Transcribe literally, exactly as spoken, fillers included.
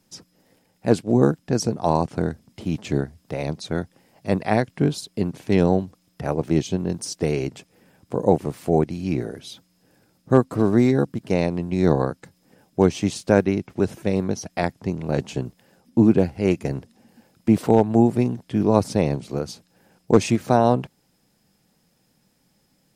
has worked as an author, teacher, dancer, and actress in film, television, and stage for over forty years. Her career began in New York, where she studied with famous acting legend Uta Hagen before moving to Los Angeles, where she found